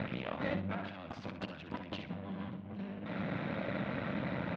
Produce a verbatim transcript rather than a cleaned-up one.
Now it's so pleasure. Thank you.